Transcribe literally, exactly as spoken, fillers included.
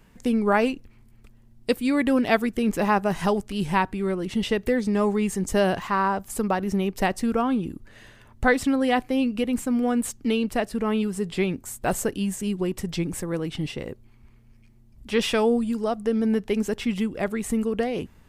thing right. If you are doing everything to have a healthy, happy relationship, there's no reason to have somebody's name tattooed on you. Personally, I think getting someone's name tattooed on you is a jinx. That's an easy way to jinx a relationship. Just show you love them in the things that you do every single day.